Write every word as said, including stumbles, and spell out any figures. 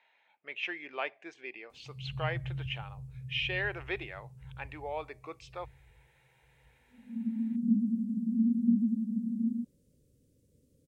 Make sure you like this video, subscribe to the channel, share the video, and do all the good stuff.